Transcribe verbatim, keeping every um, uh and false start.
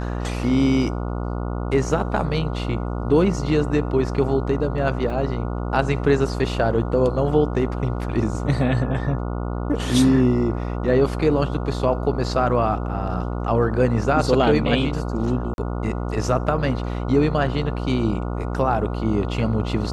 E exatamente dois dias depois que eu voltei da minha viagem, as empresas fecharam, então eu não voltei pra empresa. e, e aí eu fiquei longe do pessoal, começaram a, a, a organizar, só que eu imagino tudo. Exatamente. E eu imagino que, é claro que eu tinha motivos